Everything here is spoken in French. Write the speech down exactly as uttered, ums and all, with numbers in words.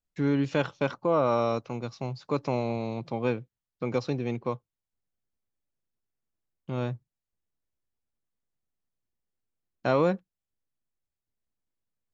Tu veux lui faire faire quoi à ton garçon? C'est quoi ton, ton rêve? Ton garçon, il devient quoi? Ouais. Ah ouais?